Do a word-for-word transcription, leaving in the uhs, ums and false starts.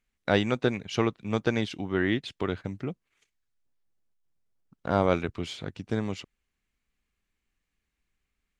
Ahí no, ten- solo, no tenéis Uber Eats, por ejemplo. Ah, vale, pues aquí tenemos.